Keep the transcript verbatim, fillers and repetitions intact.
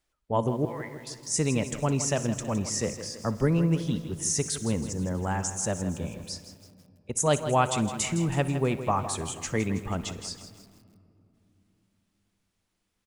while the Warriors, sitting at twenty-seven twenty-six, are bringing the heat with six wins in their last seven games. It's like watching two heavyweight boxers trading punches.